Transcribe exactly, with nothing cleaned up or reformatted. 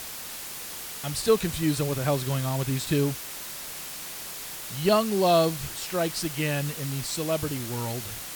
I'm still confused on what the hell's going on with these two. Young love strikes again in the celebrity world.